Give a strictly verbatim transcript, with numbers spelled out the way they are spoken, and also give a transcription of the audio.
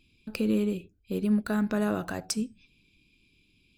Makerere eri mu Kampala wakati